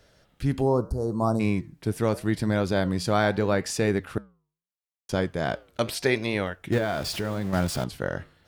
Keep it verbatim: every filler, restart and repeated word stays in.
people would pay money to throw three tomatoes at me, so I had to like say the cr- cite that. Upstate New York. Yeah, Sterling Renaissance Fair.